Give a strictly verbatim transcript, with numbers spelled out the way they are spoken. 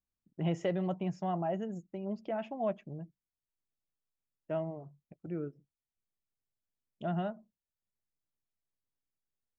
recebem uma atenção a mais, eles tem uns que acham ótimo, né? Então, é curioso. Aham.